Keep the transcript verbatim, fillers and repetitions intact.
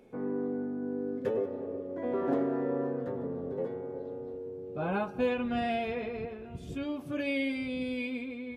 para hacerme sufrir.